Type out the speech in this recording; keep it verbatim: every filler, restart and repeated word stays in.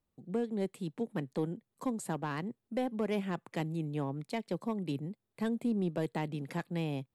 เบิกเนื้อที่ปลูกมันต้นของชาวบ้านแบบบ่ได้รับการยินยอมจากเจ้าของดินทั้งที่มีใบตาดินคักแน่